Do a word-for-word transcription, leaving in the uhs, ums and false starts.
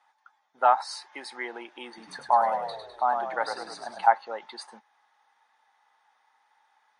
Thus, it is really easy to orient, find addresses, and calculate distance.